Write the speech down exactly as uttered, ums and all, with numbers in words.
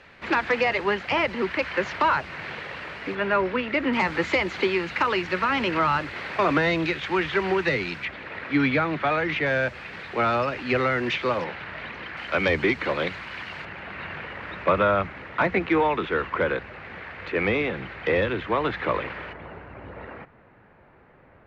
Let's not forget it was Ed who picked the spot, even though we didn't have the sense to use Cully's divining rod. Well, a man gets wisdom with age. You young fellas, uh, well, you learn slow. That may be, Cully. But, uh, I think you all deserve credit. Timmy and Ed as well as Cully.